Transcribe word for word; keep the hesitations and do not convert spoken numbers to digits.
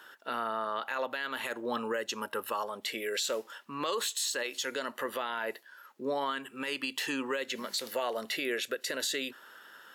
Uh, Alabama had one regiment of volunteers. So most states are going to provide one, maybe two regiments of volunteers, but Tennessee